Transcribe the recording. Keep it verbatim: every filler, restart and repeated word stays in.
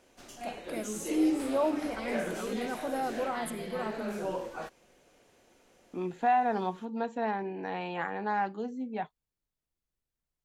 ك- كروتين يومي عندي، او ان انا اخدها جرعه زي جرعه كل يوم. أمم، فعلا المفروض مثلا، يعني انا جوزي بياخد